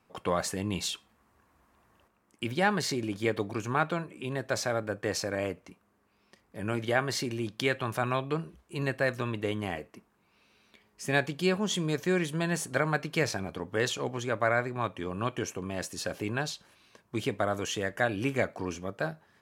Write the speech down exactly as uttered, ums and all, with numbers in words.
οκτώ ασθενείς. Η διάμεση ηλικία των κρουσμάτων είναι τα σαράντα τέσσερα έτη, ενώ η διάμεση ηλικία των θανόντων είναι τα εβδομήντα εννέα έτη. Στην Αττική έχουν σημειωθεί ορισμένες δραματικές ανατροπές, όπως για παράδειγμα ότι ο νότιος τομέας της Αθήνας, που είχε παραδοσιακά λίγα κρούσματα,